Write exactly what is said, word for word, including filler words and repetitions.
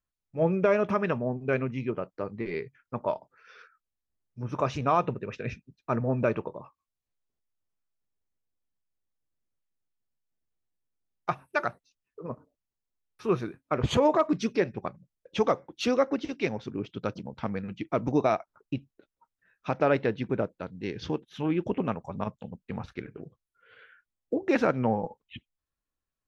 問題のための問題の授業だったんで、なんか難しいなと思ってましたね。あの問題とかが。あ、なんか、うん、そうです。あの、小学受験とかの、小学、中学受験をする人たちのためのじ、あ、僕がい働いた塾だったんで、そう、そういうことなのかなと思ってますけれど。オッケーさんの、